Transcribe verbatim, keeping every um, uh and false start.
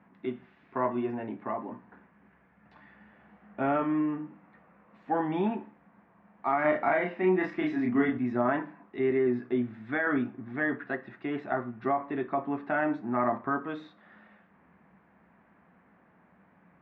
it probably isn't any problem. Um, for me, I, I think this case is a great design. It is a very, very protective case. I've dropped it a couple of times, not on purpose.